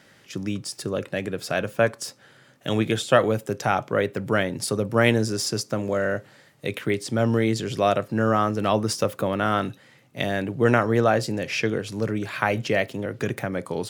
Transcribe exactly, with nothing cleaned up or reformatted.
which leads to like negative side effects. And we can start with the top, right? The brain. So the brain is a system where it creates memories. There's a lot of neurons and all this stuff going on. And we're not realizing that sugar is literally hijacking our good chemicals,